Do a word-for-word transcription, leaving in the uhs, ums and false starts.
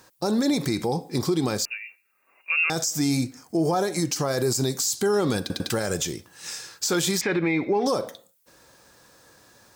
on many people, including myself. That's the, well, why don't you try it as an experiment strategy? So she said to me, well, look,